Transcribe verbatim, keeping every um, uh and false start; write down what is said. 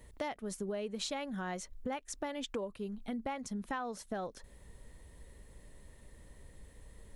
That was the way the Shanghais, Black Spanish Dorking and Bantam fowls felt.